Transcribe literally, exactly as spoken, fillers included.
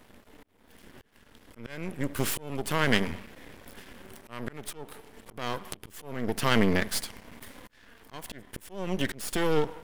And then you perform the timing. I'm going to talk about performing the timing next. After you've performed, you can still